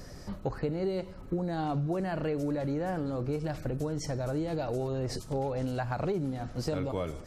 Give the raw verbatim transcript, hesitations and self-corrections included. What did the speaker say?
o genere una buena regularidad en lo que es la frecuencia cardíaca o, de, o en las arritmias, ¿no es cierto? Tal cual.